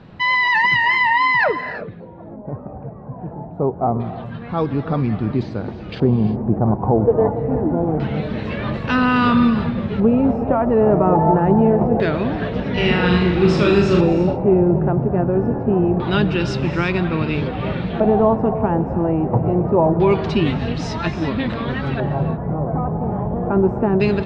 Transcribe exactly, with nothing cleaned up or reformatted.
So, um, how do you come into this uh, training, become a coach? So there are two roller buses. Um, we started about nine years ago, and we saw this a way to come together as a team, not just for dragon boating, but it also translates into our work teams at work. Understanding the